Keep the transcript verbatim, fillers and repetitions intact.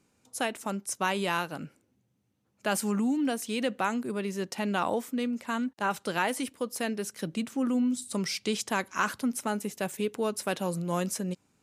Zeit von zwei Jahren. Das Volumen, das jede Bank über diese Tender aufnehmen kann, darf dreißig Prozent des Kreditvolumens zum Stichtag achtundzwanzigster Februar zweitausendneunzehn